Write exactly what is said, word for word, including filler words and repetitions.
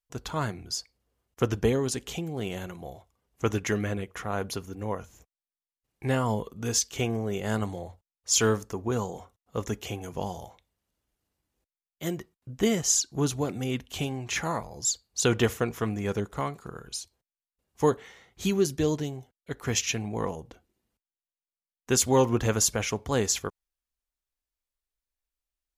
the times, for the bear was a kingly animal for the Germanic tribes of the north. Now this kingly animal served the will of the King of all. And this was what made King Charles so different from the other conquerors, for he was building a Christian world. This world would have a special place for